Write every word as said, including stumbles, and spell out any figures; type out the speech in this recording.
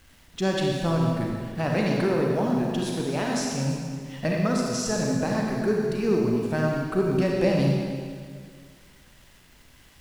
Judgy thought he could have any girl he wanted just for the asking, and it must have set him back a good deal when he found he couldn't get Benny.